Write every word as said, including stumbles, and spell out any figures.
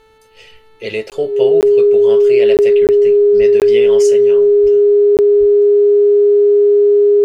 Elle est trop pauvre pour entrer à la faculté, mais devient enseignante.